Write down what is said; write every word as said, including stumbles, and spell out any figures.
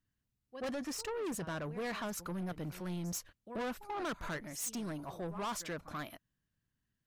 Whether the story is about a warehouse going up in flames or a former partner stealing a whole roster of clients,